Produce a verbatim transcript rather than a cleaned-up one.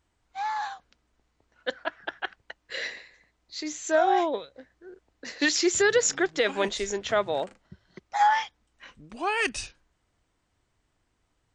She's so... She's so descriptive what? when she's in trouble. What?